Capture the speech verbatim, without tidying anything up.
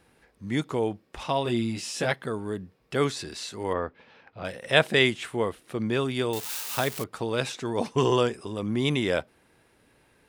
mucopolysaccharidosis, or uh, F H for familial hypercholesterolemia.